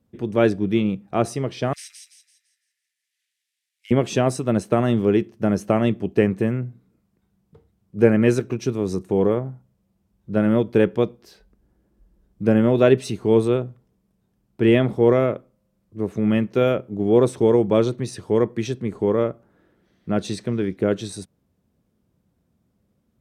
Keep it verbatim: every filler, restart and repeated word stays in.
по двайсет години. Аз имах шанс. Имах шанса да не стана инвалид, да не стана импотентен, да не ме заключат в затвора, да не ме отрепат, да не ме удари психоза. Приемам хора в момента, говоря с хора, обаждат ми се хора, пишат ми хора. Значи искам да ви кажа, че с